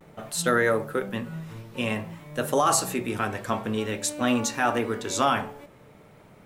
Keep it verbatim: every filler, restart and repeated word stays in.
stereo equipment and the philosophy behind the company that explains how they were designed.